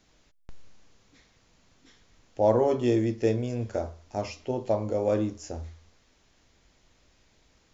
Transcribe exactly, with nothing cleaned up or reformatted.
пародия витаминка а что там говорится